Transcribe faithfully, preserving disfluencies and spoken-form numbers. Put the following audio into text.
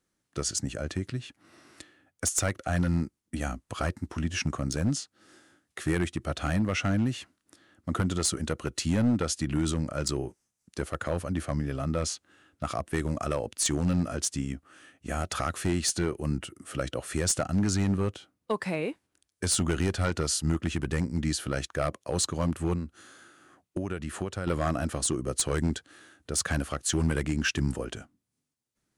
Das ist nicht alltäglich. Es zeigt einen ja, breiten politischen Konsens, quer durch die Parteien wahrscheinlich. Man könnte das so interpretieren, dass die Lösung, also der Verkauf an die Familie Landers, nach Abwägung aller Optionen als die ja, tragfähigste und vielleicht auch fairste angesehen wird. Okay. Es suggeriert halt, dass mögliche Bedenken, die es vielleicht gab, ausgeräumt wurden. Oder die Vorteile waren einfach so überzeugend, dass keine Fraktion mehr dagegen stimmen wollte.